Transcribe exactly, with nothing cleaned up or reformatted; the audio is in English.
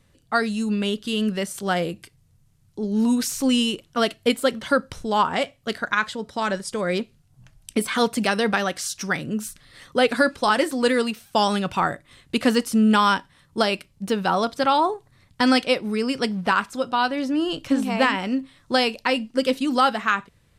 are you making this like loosely, like it's like her plot, like her actual plot of the story is held together by like strings. Like her plot is literally falling apart because it's not like developed at all. And like it really, like that's what bothers me, because okay. then like I like if you love a happy